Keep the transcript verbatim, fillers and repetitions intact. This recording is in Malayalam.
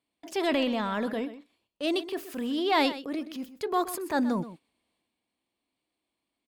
പച്ചക്കടയിലെ ആളുകൾ എനിക്ക് ഫ്രീ ആയി ഒരു ഗിഫ്റ്റ് ബോക്സും തന്നു.